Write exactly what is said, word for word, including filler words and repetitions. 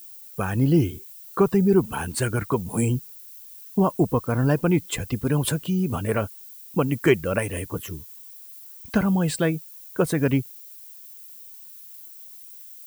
पानीले कतै मेरो भान्साघरको भुइँ वा उपकरणलाई पनि क्षति पुर्याउँछ कि भनेर म निकै डराइरहेको छु। तर म यसलाई कसै गरी